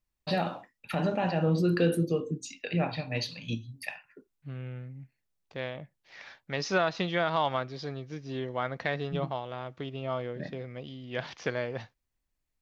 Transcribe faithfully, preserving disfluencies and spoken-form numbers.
好像反正大家都是各自做自己的，又好像没什么意义这样子。嗯，对，没事啊，兴趣爱好嘛，就是你自己玩的开心就嗯，好啦，不一定要有一对，些什么意义啊之类的。